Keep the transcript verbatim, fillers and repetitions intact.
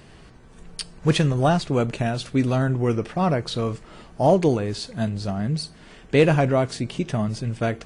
which in the last webcast we learned were the products of aldolase enzymes. Beta-hydroxyketones, in fact,